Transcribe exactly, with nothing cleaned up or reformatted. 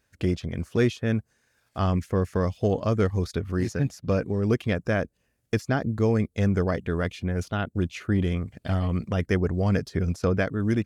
gauging inflation, um, for, for a whole other host of reasons. But when we're looking at that, it's not going in the right direction and it's not retreating um, like they would want it to. And so that we really